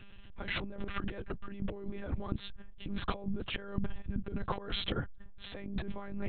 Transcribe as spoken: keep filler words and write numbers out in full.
I shall never forget a pretty boy we had once. He was called the Cherub, and had been a chorister, sang divinely.